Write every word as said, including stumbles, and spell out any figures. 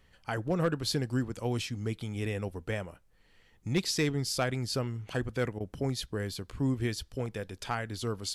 I one hundred percent agree with O S U making it in over Bama. Nick Saban citing some hypothetical point spreads to prove his point that the Tide deserve a